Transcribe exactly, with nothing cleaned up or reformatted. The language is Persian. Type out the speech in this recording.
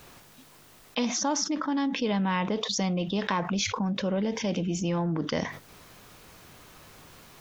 احساس میکنم پیرمرده تو زندگی قبلیش کنترل تلویزیون بوده.